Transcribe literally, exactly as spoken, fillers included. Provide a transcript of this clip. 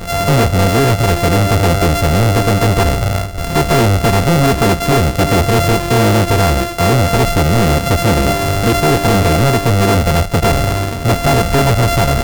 en los mayores referentes del pensamiento contemporáneo. Es la imperdible colección que te ofrece el literal a un precio muy accesible. Dejale con Reamer con el interés que tenga. Dejale todas las sábanas.